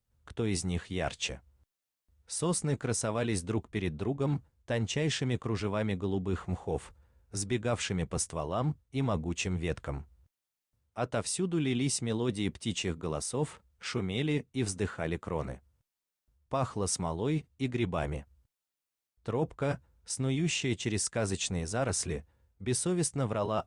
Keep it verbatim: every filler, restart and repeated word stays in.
кто из них ярче. Сосны красовались друг перед другом тончайшими кружевами голубых мхов, сбегавшими по стволам и могучим веткам. Отовсюду лились мелодии птичьих голосов, шумели и вздыхали кроны. Пахло смолой и грибами. Тропка, снующая через сказочные заросли, бессовестно врала